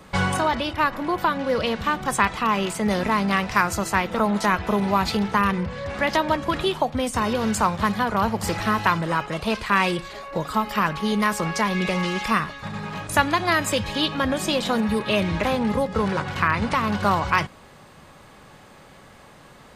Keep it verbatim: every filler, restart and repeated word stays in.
สวัสดีค่ะคุณผู้ฟัง วี โอ เอ ภาคภาษาไทยเสนอรายงานข่าวสดสายตรงจากกรุงวอชิงตันประจำวันพุธที่หกเมษายนสองพันห้าร้อยหกสิบห้าตามเวลาประเทศไทยหัวข้อข่าวที่น่าสนใจมีดังนี้ค่ะสำนักงานสิทธิมนุษยชน ยู เอ็น เร่งรวบรวมหลักฐานการก่ออาชญากรรม